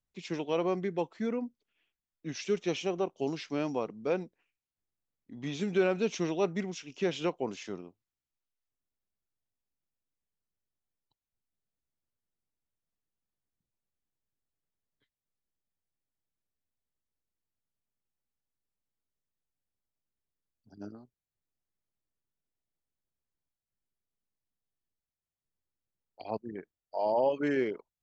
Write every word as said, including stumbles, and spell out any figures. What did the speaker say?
Ki çocuklara ben bir bakıyorum, üç dört yaşına kadar konuşmayan var. Ben bizim dönemde çocuklar bir buçuk iki yaşında konuşuyordu. Ya. Abi, abi